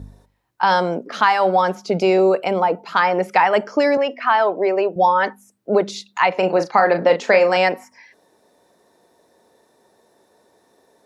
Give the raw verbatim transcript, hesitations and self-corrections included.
um, Kyle wants to do in like Pie in the Sky. Like clearly Kyle really wants, which I think was part of the Trey Lance